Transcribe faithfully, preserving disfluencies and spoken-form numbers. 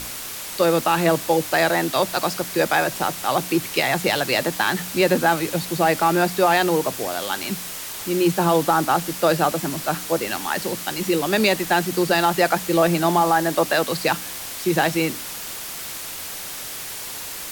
toivotaan helppoutta ja rentoutta, koska työpäivät saattaa olla pitkiä ja siellä vietetään, vietetään joskus aikaa myös työajan ulkopuolella, niin, niin niistä halutaan taas sit toisaalta semmoista kodinomaisuutta. Niin silloin me mietitään sit usein asiakastiloihin omanlainen toteutus ja sisäisiin